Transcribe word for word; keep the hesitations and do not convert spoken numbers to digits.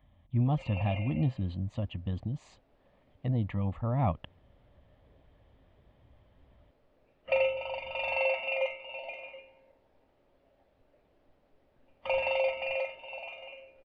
You must have had witnesses in such a business, and they drove her out.